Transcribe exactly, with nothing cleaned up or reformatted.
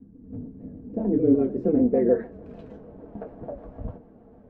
Time to move up to something bigger.